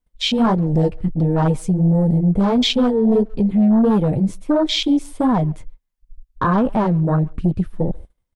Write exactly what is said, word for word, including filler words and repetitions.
She had looked at the rising moon, and then she had looked in her mirror, and still she said, "I am more beautiful."